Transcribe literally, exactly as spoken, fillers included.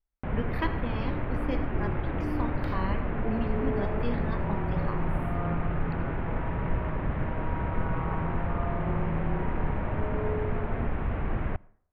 Le cratère possède un pic central au milieu d'un terrain en terrasse.